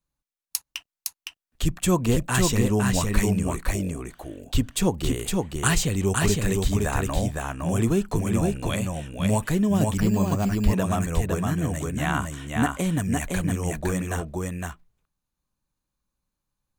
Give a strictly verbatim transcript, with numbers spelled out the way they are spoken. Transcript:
Kipchoge ashaliro mwakaini uriku. Kipchoge ashaliro kule tariki ithano mweri wa ikumi n'umwe mwakaini wa ngiri imwe magana kenda ma mirongo inana na inya na ena myaka mirongo ena.